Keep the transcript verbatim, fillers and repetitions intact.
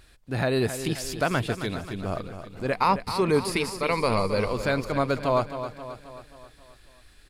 Det här är det sista Manchester United behöver. Det är det absolut sista de behöver. Och sen ska man väl ta